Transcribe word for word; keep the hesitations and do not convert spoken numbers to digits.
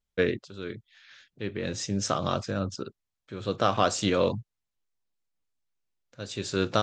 被就是被别人欣赏啊这样子。比如说《大话西游》，它其实当